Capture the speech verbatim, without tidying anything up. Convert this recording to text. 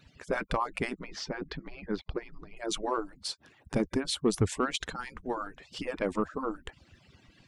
Because that dog gave me said to me as plainly as words that this was the first kind word he had ever heard.